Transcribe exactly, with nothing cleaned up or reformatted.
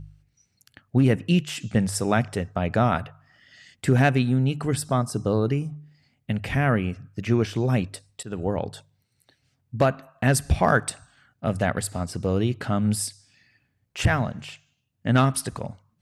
We have each been selected by God to have a unique responsibility and carry the Jewish light to the world. But as part of that responsibility comes challenge, an obstacle,